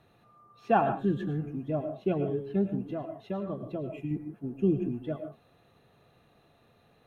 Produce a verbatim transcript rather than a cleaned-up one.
夏志诚主教，现为天主教香港教区辅助主教。